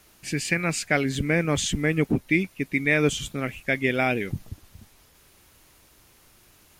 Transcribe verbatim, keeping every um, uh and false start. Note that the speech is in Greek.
σε ένα σκαλισμένο ασημένιο κουτί και την έδωσε στον αρχικαγκελάριο.